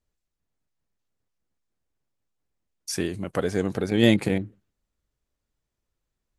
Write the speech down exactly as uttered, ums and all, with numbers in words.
Sí, me parece, me parece bien que...